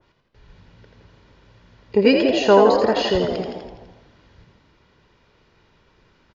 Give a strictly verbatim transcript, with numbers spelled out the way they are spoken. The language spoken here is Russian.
вики шоу страшилки